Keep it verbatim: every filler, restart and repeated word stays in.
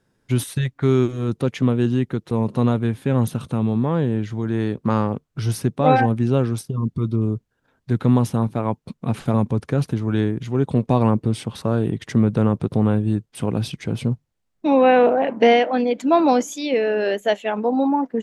Je sais que toi, tu m'avais dit que t'en, t'en avais fait à un certain moment et je voulais, ben, je sais pas, Ouais, j'envisage aussi un peu de, de commencer à faire un, à faire un podcast et je voulais, je voulais qu'on parle un peu sur ça et que tu me donnes un peu ton avis sur la situation. ouais, ouais. Ben, honnêtement, moi aussi, euh, ça fait un bon moment que